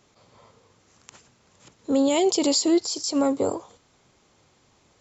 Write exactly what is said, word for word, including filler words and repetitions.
меня интересует ситимобил